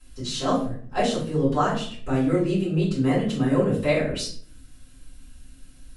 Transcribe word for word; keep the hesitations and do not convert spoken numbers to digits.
Shelfer, I shall feel obliged by your leaving me to manage my own affairs.